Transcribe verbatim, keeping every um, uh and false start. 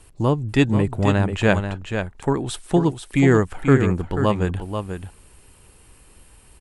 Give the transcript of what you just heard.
Love did make one abject, for it was full of fear of hurting the beloved.